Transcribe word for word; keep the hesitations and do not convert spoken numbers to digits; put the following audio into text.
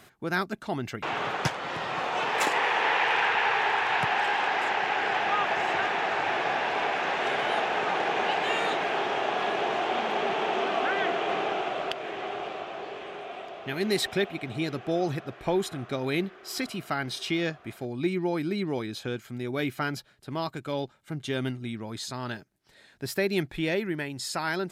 without the commentary. Now in this clip you can hear the ball hit the post and go in. City fans cheer before Leroy Leroy is heard from the away fans to mark a goal from German Leroy Sané. The stadium P A remains silent